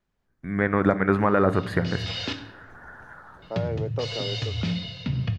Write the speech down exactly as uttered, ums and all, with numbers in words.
Menos, la menos mala de las opciones. A ver, me toca, me toca.